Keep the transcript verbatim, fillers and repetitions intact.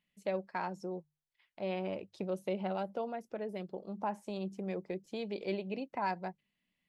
se é o caso, eh, que você relatou, mas, por exemplo, um paciente meu que eu tive, ele gritava.